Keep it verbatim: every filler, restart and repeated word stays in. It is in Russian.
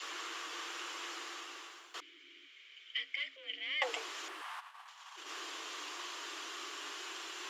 А как мы рады!